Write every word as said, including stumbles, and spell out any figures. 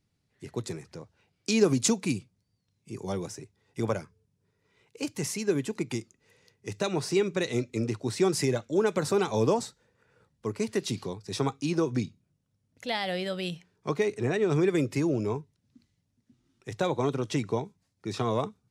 Y escuchen esto. Ido Bichuki, o algo así. Digo, pará. Este es Ido Bichuki que estamos siempre en, en discusión si era una persona o dos, porque este chico se llama Ido B. Claro, Ido B. Ok, en el año dos mil veintiuno estaba con otro chico que se llamaba